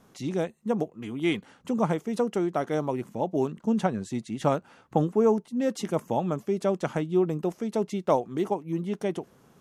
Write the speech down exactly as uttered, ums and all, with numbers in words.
指嘅一目了然。中國係非洲最大嘅貿易夥伴。觀察人士指出，蓬佩奧呢一次嘅訪問非洲就係要令到非洲知道美國願意繼續